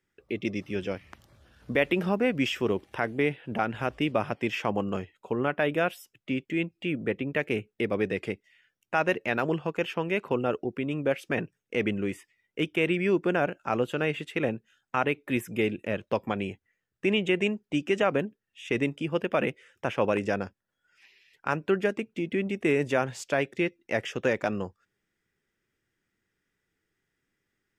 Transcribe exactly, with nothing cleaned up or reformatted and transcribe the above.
এটি দ্বিতীয় জয়। ব্যাটিং হবে বিস্ফোরক, থাকবে ডানহাতি বাঁহাতির সমন্বয়। খুলনা টাইগার্স টি টোয়েন্টি ব্যাটিংটাকে এভাবে দেখে। তাদের এনামুল হকের সঙ্গে খুলনার ওপেনিং ব্যাটসম্যান এভিন লুইস। এই ক্যারিবীয় ওপেনার আলোচনায় এসেছিলেন আরেক ক্রিস গেইল এর তকমা নিয়ে। তিনি যেদিন টিকে যাবেন সেদিন কি হতে পারে তা সবারই জানা। আন্তর্জাতিক টি টোয়েন্টিতে যার স্ট্রাইক রেট একশত একান্ন,